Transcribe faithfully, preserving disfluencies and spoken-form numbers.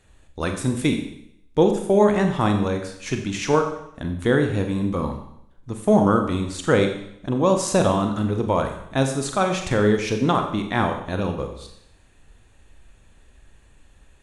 Legs and feet. Both fore and hind legs should be short and very heavy in bone, the former being straight and well set on under the body, as the Scottish Terrier should not be out at elbows.